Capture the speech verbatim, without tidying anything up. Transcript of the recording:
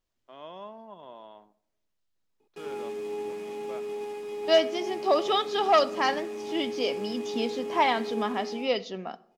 哦，对了，我明白。对，进行头胸之后才能去解谜题，是太阳之门还是月之门？